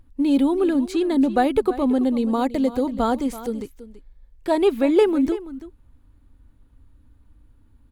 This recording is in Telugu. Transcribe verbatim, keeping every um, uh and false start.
నీ రూములోంచి నన్ను బయటకు పొమ్మన్న నీ మాటలతో బాధేస్తుంది, కానీ వెళ్ళే ముందు